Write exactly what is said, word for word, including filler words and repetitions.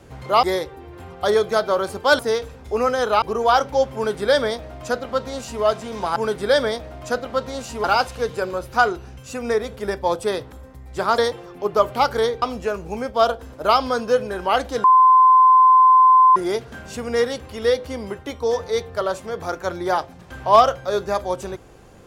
अयोध्या दौरे से पहले से उन्होंने गुरुवार को पुणे जिले में छत्रपति शिवाजी पुणे जिले में छत्रपति शिवराज के जन्मस्थल शिवनेरी किले पहुंचे, जहां से उद्धव ठाकरे राम जन्मभूमि पर राम मंदिर निर्माण के लिए शिवनेरी किले की मिट्टी को एक कलश में भरकर लिया और अयोध्या पहुंचने